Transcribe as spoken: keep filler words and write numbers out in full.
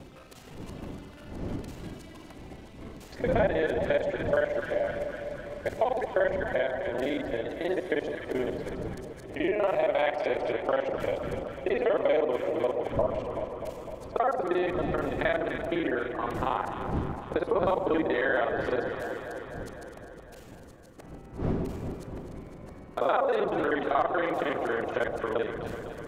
It's a good idea to test your pressure pack. A faulty pressure pack can lead to an inefficient cooling system. If you do not have access to the pressure tester, these are available from the local parts store. Start the vehicle and turn the cabin heater on high. This will help bleed the air out of the system. Allow the engine to reach operating temperature and check for leaks.